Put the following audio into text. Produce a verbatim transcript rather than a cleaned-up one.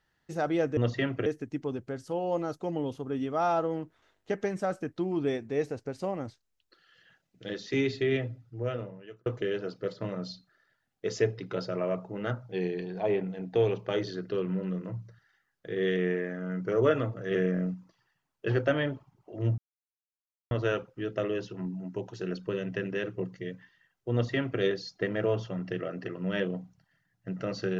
¿Sabías de No siempre. este tipo de personas? ¿Cómo lo sobrellevaron? ¿Qué pensaste tú de, de estas personas? Eh, sí, sí, bueno, yo creo que esas personas escépticas a la vacuna eh, hay en, en todos los países de todo el mundo, ¿no? Eh, pero bueno, eh, es que también, un- o sea, yo tal vez un, un poco se les puede entender porque uno siempre es temeroso ante lo, ante lo nuevo. Entonces,